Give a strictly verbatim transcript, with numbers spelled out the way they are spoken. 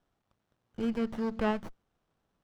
Either two cats